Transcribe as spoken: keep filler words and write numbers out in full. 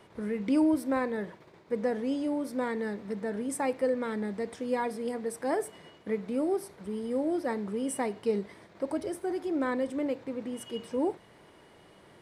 reduce manner, with the reuse manner, with the recycle manner. The three R's we have discussed: reduce, reuse and recycle. तो कुछ इस तरह की management activities के through